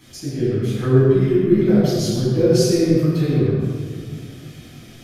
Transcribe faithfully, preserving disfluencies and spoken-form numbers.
Sailors, her repeated relapses were devastating for Taylor.